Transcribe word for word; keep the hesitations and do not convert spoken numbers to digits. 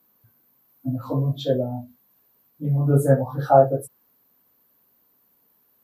הנכונות של הלימוד הזה מוכיחה את עצמי.